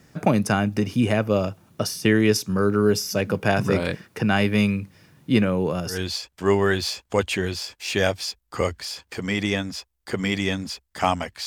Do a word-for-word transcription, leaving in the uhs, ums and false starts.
that point in time, did he have a, a serious murderous, psychopathic, right. conniving, you know... Uh, brewers, brewers, butchers, chefs, cooks, comedians, comedians, comics.